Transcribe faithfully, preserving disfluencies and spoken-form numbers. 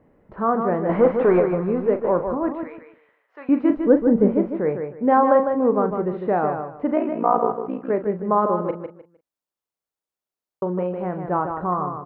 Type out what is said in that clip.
Tundra in the history of music or poetry. So you just listen to history. Now let's move on to the show. Today's model secret is model mayhem dot com.